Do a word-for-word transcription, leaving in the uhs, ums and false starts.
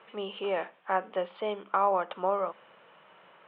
me here at the same hour tomorrow.